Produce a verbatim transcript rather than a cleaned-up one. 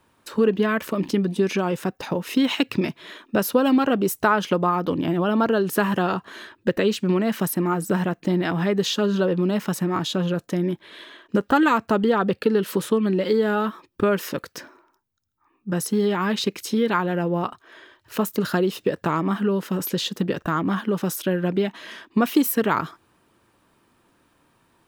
هو بيعرفوا امتين بده يرجعوا يفتحوا في حكمة، بس ولا مرة بيستعجلوا بعضهم. يعني ولا مرة الزهرة بتعيش بمنافسة مع الزهرة التانية أو هيدا الشجرة بمنافسة مع الشجرة التانية. نطلع على الطبيعة بكل الفصول منلاقيها بيرفكت، بس هي عايشة كتير على رواق. فصل الخريف بيقطع مهله، فصل الشتاء بيقطع مهله، فصل الربيع ما في سرعة.